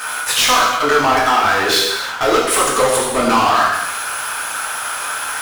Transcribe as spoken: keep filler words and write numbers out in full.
The chart under my eyes, I look for the Gulf of Manaar.